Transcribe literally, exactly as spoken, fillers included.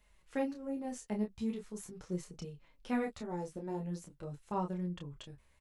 Friendliness and a beautiful simplicity characterize the manners of both father and daughter.